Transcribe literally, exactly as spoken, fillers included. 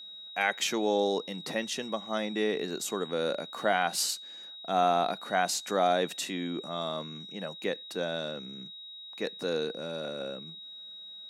actual intention behind it? Is it sort of a, a crass, uh, a crass drive to, um, you know, get um, get the um,